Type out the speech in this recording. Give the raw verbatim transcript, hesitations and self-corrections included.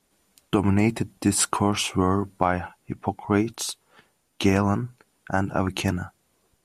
Dominated discourse were by Hippocrates, Galen, and Avicenna.